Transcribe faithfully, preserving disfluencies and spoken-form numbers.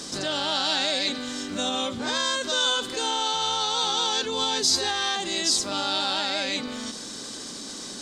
died, the wrath of God was satisfied.